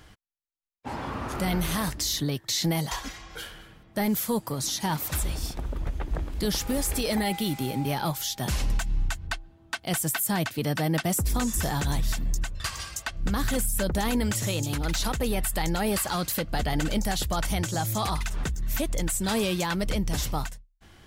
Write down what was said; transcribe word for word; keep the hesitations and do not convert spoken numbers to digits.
Dein Herz schlägt schneller. Dein Fokus schärft sich. Du spürst die Energie, die in dir aufsteigt. Es ist Zeit, wieder deine Bestform zu erreichen. Mach es zu deinem Training und shoppe jetzt dein neues Outfit bei deinem Intersport-Händler vor Ort. Fit ins neue Jahr mit Intersport.